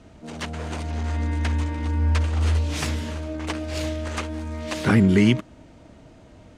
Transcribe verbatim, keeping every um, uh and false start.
Dein Leben